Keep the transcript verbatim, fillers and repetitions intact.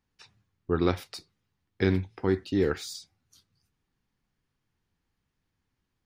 were left in Poitiers.